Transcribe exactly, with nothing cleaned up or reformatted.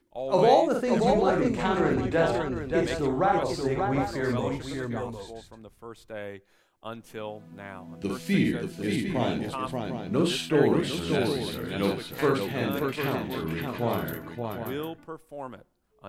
Always. Of all the things you might encounter in the desert, it's the rattlesnake we fear most. From the first day until now. The fear is primal. No stories are necessary. No first-hand encounter required. We'll perform it